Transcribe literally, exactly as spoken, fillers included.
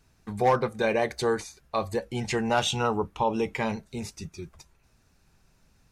Board of Directors of the International Republican Institute.